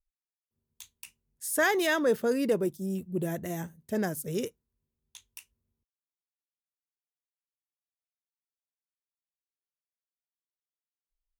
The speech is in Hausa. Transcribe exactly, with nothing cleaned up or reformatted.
Saniya mai fari da baƙi guda ɗaya tana tsaye.